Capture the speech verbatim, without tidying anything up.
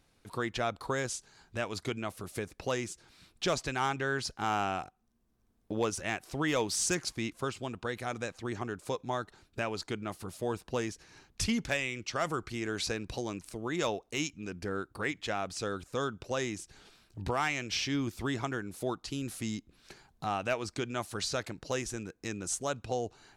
Great job, Chris. That was good enough for fifth place. Justin Anders uh, was at three oh six feet. First one to break out of that three hundred foot mark. That was good enough for fourth place. T-Pain, Trevor Peterson, pulling three oh eight in the dirt. Great job, sir. Third place. Brian Shue, three hundred fourteen feet. Uh, that was good enough for second place in the in the sled pull.